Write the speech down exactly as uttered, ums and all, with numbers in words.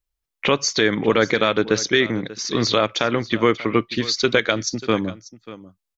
Trotzdem oder gerade deswegen ist unsere Abteilung die wohl produktivste der ganzen Firma.